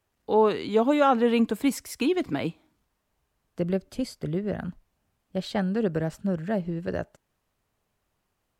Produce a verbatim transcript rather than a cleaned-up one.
Och jag har ju aldrig ringt och friskskrivit mig. Det blev tyst i luren. Jag kände hur det började snurra i huvudet.